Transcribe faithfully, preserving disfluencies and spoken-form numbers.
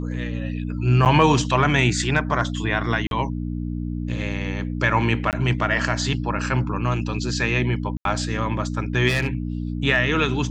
Eh, no me gustó la medicina para estudiarla yo, eh, pero mi, pa- mi pareja sí, por ejemplo, ¿no? Entonces ella y mi papá se llevan bastante bien y a ellos les gusta